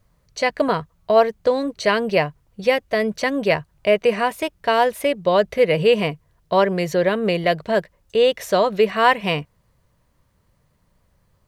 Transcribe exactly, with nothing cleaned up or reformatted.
चकमा और तोंगचांग्या या तंचंग्या ऐतिहासिक काल से बौद्ध रहे हैं और मिज़ोरम में लगभग एक सौ विहार हैं।